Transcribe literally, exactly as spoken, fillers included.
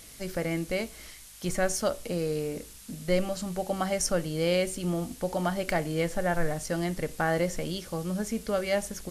diferente, quizás eh, demos un poco más de solidez y un poco más de calidez a la relación entre padres e hijos. No sé si tú habías escuchado